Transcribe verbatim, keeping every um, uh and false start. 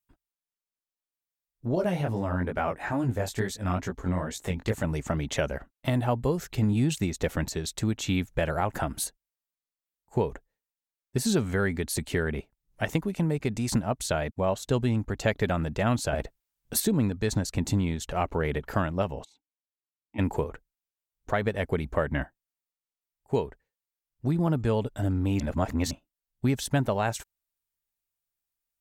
What I have learned about how investors and entrepreneurs think differently from each other, and how both can use these differences to achieve better outcomes. Quote, "This is a very good security. I think we can make a decent upside while still being protected on the downside, assuming the business continues to operate at current levels." End quote. Private equity partner. Quote, "We want to build an amazing of money. We have spent the last